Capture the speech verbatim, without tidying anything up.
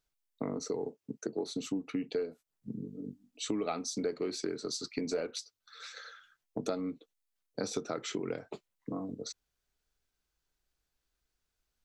also mit der großen Schultüte, Schulranzen, der größer ist als das Kind selbst. Und dann erster Tag Schule. Ja, das